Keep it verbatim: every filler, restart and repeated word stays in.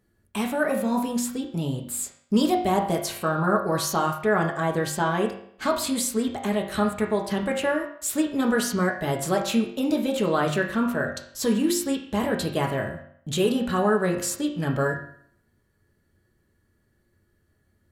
Ever-evolving sleep needs. Need a bed that's firmer or softer on either side? Helps you sleep at a comfortable temperature? Sleep Number smart beds let you individualize your comfort, so you sleep better together. J D Power ranks Sleep Number